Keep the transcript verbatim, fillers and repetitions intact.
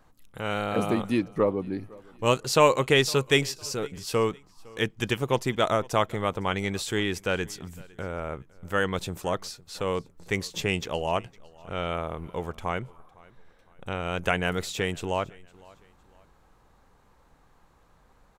Uh, As they did, probably. Well, so okay, so things, so so it, the difficulty about talking about the mining industry is that it's uh, very much in flux. So things change a lot um, over time. Uh, dynamics change a lot.